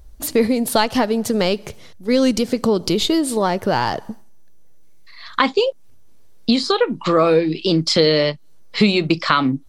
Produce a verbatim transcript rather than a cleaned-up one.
experience like having to make really difficult dishes like that? I think you sort of grow into who you become